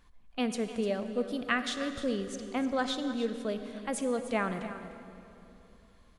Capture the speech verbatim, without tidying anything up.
answered Theo, looking actually pleased and blushing beautifully as he looked down at her.